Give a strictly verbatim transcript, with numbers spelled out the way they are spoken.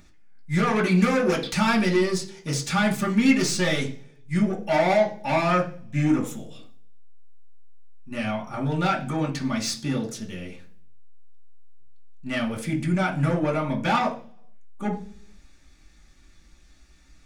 You already know what time it is. It's time for me to say, you all are beautiful. Now, I will not go into my spiel today. Now, if you do not know what I'm about, go